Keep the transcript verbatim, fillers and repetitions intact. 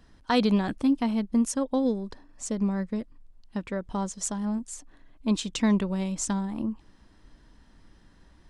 "I did not think I had been so old," said Margaret, after a pause of silence, and she turned away, sighing.